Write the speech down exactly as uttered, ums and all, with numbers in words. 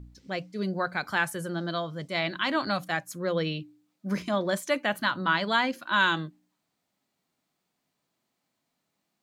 like doing workout classes in the middle of the day. And I don't know if that's really realistic. That's not my life. Um,